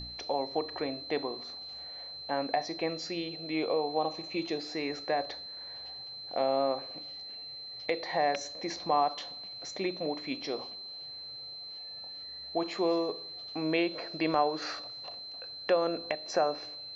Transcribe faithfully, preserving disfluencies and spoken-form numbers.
or footprint tables. And as you can see, the uh, one of the features says that uh, it has the smart sleep mode feature, which will make the mouse turn itself